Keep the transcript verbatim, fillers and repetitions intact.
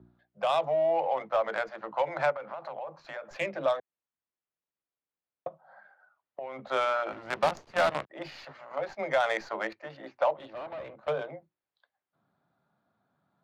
Da wo, und damit herzlich willkommen, Herbert Watteroth jahrzehntelang und äh, Sebastian und ich wissen gar nicht so richtig. Ich glaube, ich war mal in Köln.